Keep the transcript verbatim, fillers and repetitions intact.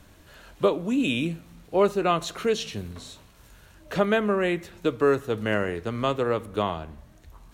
But we, Orthodox Christians, commemorate the birth of Mary, the Mother of God,